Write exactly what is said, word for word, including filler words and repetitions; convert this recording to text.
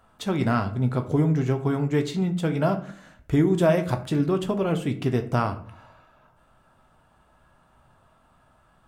척이나 그러니까 고용주죠. 고용주의 친인척이나 배우자의 갑질도 처벌할 수 있게 됐다.